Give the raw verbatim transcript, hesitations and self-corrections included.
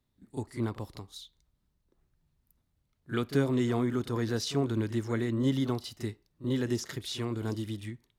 aucune importance. L'auteur n'ayant eu l'autorisation de ne dévoiler ni l'identité, ni la description de l'individu